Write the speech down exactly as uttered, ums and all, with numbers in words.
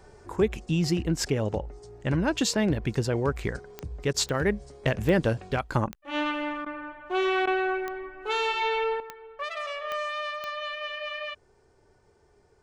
Quick, easy, and scalable. And I'm not just saying that because I work here. Get started at vanta dot com.